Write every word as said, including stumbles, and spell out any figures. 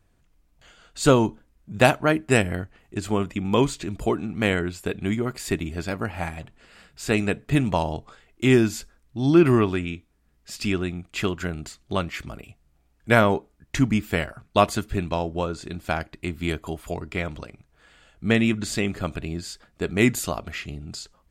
So that right there is one of the most important mayors that New York City has ever had, saying that pinball is literally stealing children's lunch money. Now, to be fair, lots of pinball was in fact a vehicle for gambling. Many of the same companies that made slot machines